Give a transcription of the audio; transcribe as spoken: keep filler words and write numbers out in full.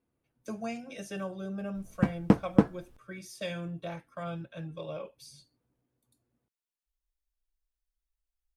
The wing is an aluminum frame covered with pre-sewn Dacron envelopes.